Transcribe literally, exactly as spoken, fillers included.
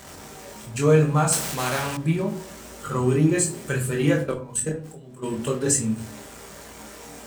Joel Mas Marambio Rodríguez prefería que lo conocieran como productor de cine.